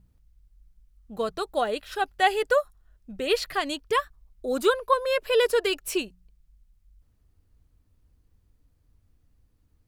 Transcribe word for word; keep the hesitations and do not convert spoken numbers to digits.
গত কয়েক সপ্তাহে তো বেশ খানিকটা ওজন কমিয়ে ফেলেছো দেখছি!